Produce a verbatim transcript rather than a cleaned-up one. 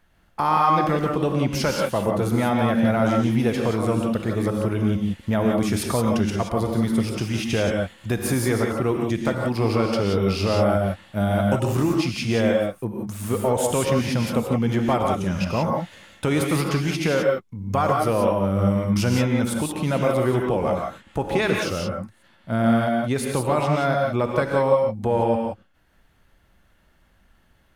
a najprawdopodobniej przetrwa, bo te zmiany jak na razie nie widać horyzontu takiego, za którymi miałyby się skończyć, a poza tym jest to rzeczywiście decyzja, za którą idzie tak dużo rzeczy, że e, odwrócić je w, o sto osiemdziesiąt stopni będzie bardzo ciężko. To jest to rzeczywiście bardzo e, brzemienne w skutki na bardzo wielu polach. Po pierwsze, e, jest to ważne dlatego, bo